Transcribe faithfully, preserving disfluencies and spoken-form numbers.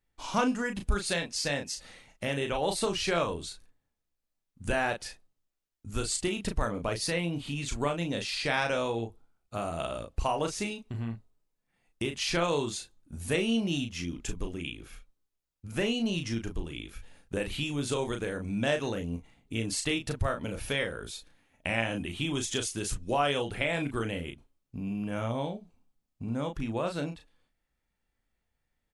one hundred percent sense. And it also shows that the State Department, by saying he's running a shadow uh, policy, mm-hmm. it shows they need you to believe, they need you to believe that he was over there meddling in State Department affairs and he was just this wild hand grenade. No, nope, he wasn't.